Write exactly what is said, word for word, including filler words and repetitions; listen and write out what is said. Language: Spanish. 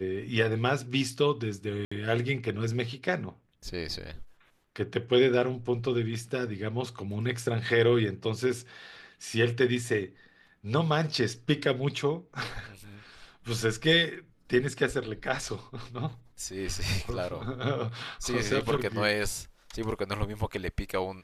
Eh, y además visto desde alguien que no es mexicano, Sí, sí. que te puede dar un punto de vista, digamos, como un extranjero, y entonces, si él te dice, no manches, pica mucho, Ujú. pues es que tienes que hacerle caso, ¿no? Sí, sí, claro. Sí, O sí, sea, porque no porque, es, sí, porque no es lo mismo que le pica a un,